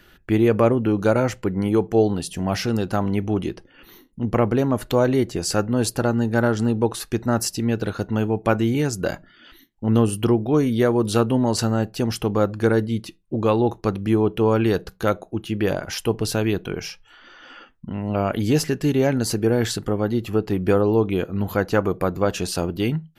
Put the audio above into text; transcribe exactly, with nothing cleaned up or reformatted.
Переоборудую гараж под нее полностью, машины там не будет. Проблема в туалете. С одной стороны гаражный бокс в пятнадцати метрах от моего подъезда, но с другой я вот задумался над тем, чтобы отгородить уголок под биотуалет, как у тебя. Что посоветуешь? Если ты реально собираешься проводить в этой берлоге, ну хотя бы по два часа в день,